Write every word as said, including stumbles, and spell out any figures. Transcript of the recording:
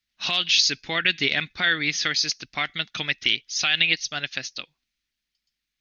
Hodge supported the Empire Resources Department Committee, signing its manifesto.